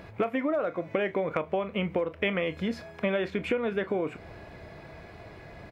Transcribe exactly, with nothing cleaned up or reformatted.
La figura la compré con Japón Import M X, en la descripción les dejo su